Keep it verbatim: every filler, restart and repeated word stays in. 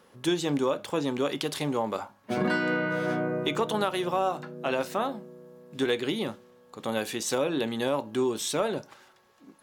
deuxième doigt, troisième doigt et quatrième doigt en bas. Et quand on arrivera à la fin de la grille, quand on a fait Sol, La mineur, Do, Sol,